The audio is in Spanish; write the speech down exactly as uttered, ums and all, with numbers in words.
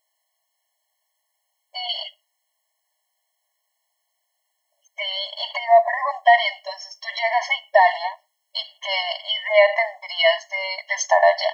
Sí, sí, y te iba a preguntar, y entonces tú llegas a Italia, ¿y qué idea tendrías de, de estar allá?